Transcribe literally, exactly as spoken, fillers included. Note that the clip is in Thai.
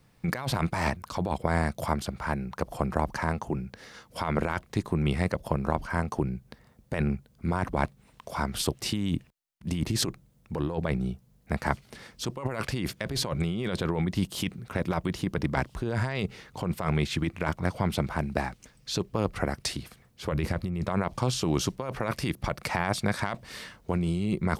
หนึ่งเก้าสามแปดเขาบอกว่าความสัมพันธ์กับคนรอบข้างคุณความรักที่คุณมีให้กับคนรอบข้างคุณเป็นมาตรวัดความสุขที่ดีที่สุดบนโลกใบนี้นะครับ Super Productive เอพิโซดนี้เราจะรวมวิธีคิดเคล็ดลับวิธีปฏิบัติเพื่อให้คนฟังมีชีวิตรักและความสัมพันธ์แบบ Super Productive สวัสดีครับยินดีต้อนรับเข้าสู่ Super Productive Podcast นะครับวันนี้มา